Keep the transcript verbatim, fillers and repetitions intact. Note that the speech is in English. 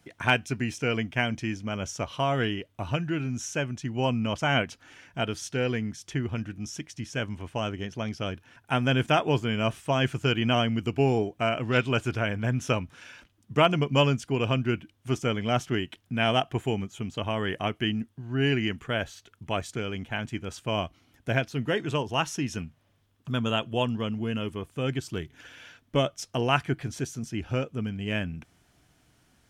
It had to be Stirling County's Mana Sahari, one hundred seventy-one not out out of Stirling's two hundred sixty-seven for five against Langside. And then if that wasn't enough, five for thirty-nine with the ball, uh, a red letter day and then some. Brandon McMullen scored one hundred for Stirling last week. Now that performance from Sahari, I've been really impressed by Stirling County thus far. They had some great results last season. Remember that one-run win over Fergusley. But a lack of consistency hurt them in the end.